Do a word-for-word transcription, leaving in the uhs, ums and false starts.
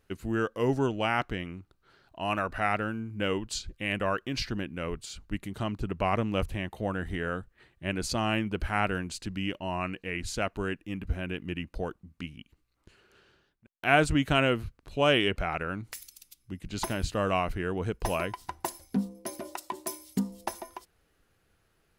if we're overlapping on our pattern notes and our instrument notes, we can come to the bottom left-hand corner here and assign the patterns to be on a separate independent MIDI port B. As we kind of play a pattern, we could just kind of start off here. We'll hit play.